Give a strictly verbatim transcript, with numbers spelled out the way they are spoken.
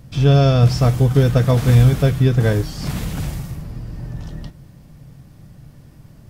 Já sacou que eu ia atacar o canhão e tá aqui atrás.